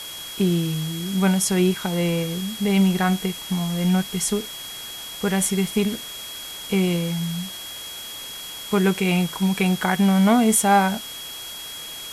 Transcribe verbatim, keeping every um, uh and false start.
Y bueno, soy hija de, de emigrantes como del norte-sur, por así decirlo. Eh, por lo que como que encarno, ¿no? Esa,